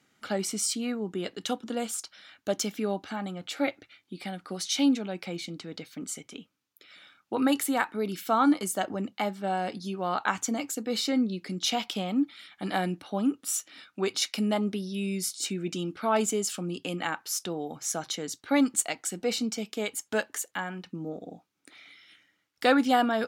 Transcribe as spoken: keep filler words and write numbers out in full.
closest to you will be at the top of the list, but if you're planning a trip, you can of course change your location to a different city. What makes the app really fun is that whenever you are at an exhibition, you can check in and earn points, which can then be used to redeem prizes from the in-app store, such as prints, exhibition tickets, books, and more. Go with Yamo